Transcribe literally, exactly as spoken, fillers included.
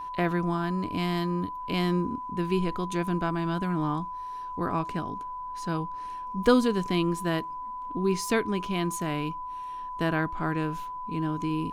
everyone in in the vehicle driven by my mother-in-law were all killed. So those are the things that we certainly can say that are part of, you know, the